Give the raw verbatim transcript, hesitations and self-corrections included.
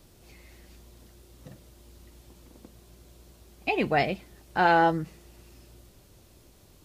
Anyway, um,